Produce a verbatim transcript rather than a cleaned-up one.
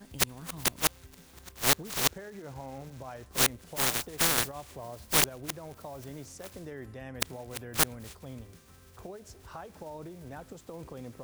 in your home. We prepare your home by putting plastic and drop cloths so that we don't cause any secondary damage while we're there doing the cleaning. Coit's high-quality natural stone cleaning products